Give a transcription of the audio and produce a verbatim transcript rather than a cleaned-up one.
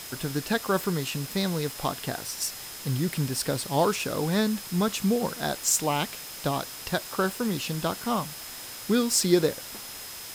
part of the Tech Reformation family of podcasts, and you can discuss our show and much more at slack dot tech reformation dot com. We'll see you there.